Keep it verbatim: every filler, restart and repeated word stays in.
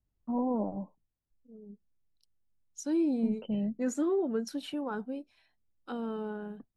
哦嗯，所以，OK，有时候我们出去玩会，呃，